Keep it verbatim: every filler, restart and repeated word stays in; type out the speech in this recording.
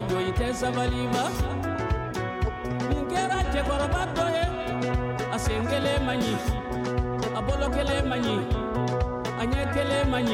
Doite sabalima Ninkera chekoroba doye Asengele manyi Abolokele manyi Anyekele manyi